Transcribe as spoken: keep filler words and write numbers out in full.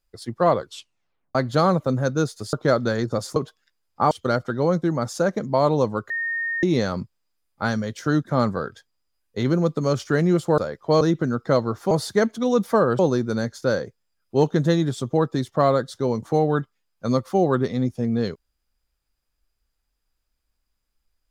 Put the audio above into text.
legacy products. Like Jonathan had this to workout days. I sloped, but after going through my second bottle of D M, I am a true convert. Even with the most strenuous work, I quote, sleep and recover. Full skeptical at first, fully the next day. We'll continue to support these products going forward and look forward to anything new.